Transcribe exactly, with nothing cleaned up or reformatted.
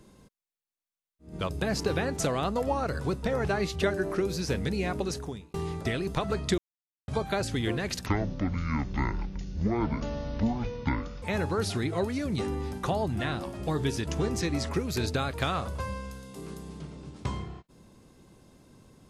The best events are on the water with Paradise Charter Cruises and Minneapolis Queen. Daily public tour. Book us for your next company event, wedding, birthday, anniversary, or reunion. Call now or visit twin cities cruises dot com.